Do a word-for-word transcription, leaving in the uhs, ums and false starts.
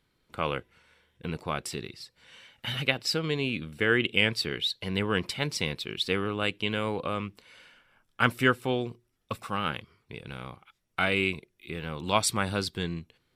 color in the Quad Cities? And I got so many varied answers, and they were intense answers. They were like, you know, um, I'm fearful of crime. You know, I, you know, lost my husband